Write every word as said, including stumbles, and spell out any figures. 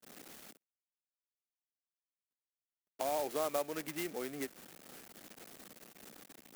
Aa, o zaman ben bunu gideyim oyunu get